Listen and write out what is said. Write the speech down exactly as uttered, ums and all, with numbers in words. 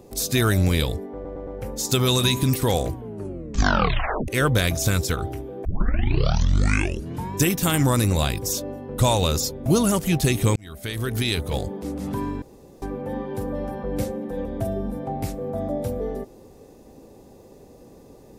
steering wheel, stability control, airbag sensor, daytime running lights. Call us. We'll help you take home your favorite vehicle.